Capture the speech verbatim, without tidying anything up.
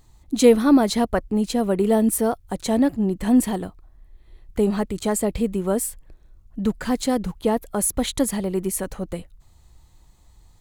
जेव्हा माझ्या पत्नीच्या वडिलांचं अचानक निधन झालं तेव्हा तिच्यासाठी दिवस दुःखाच्या धुक्यात अस्पष्ट झालेले दिसत होते.